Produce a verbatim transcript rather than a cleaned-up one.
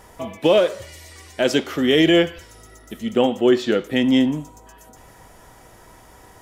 But as a creator, if you don't voice your opinion,